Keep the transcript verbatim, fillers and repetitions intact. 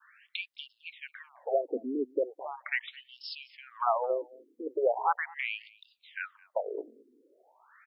One could make them to be a